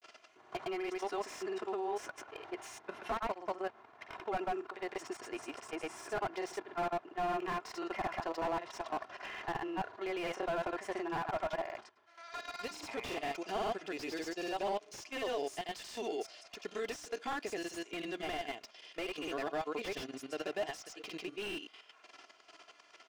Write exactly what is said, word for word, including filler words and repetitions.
and resources and tools. It's vital that when one business these days, it's not just about knowing how to look at capital livestock, and that really is about focusing on that project. This project will help producers develop skills and tools to produce the carcasses in demand, making their operations the best they can be.